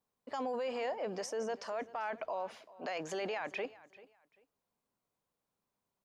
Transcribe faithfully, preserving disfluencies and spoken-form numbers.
Come over here, if this is the third part of the axillary artery,